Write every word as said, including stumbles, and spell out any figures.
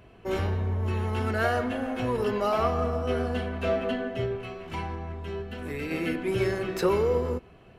Mon amour mort, et bientôt